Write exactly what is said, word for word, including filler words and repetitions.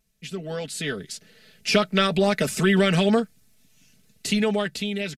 The World Series. Chuck Knobloch, a three-run homer. Tino Martinez.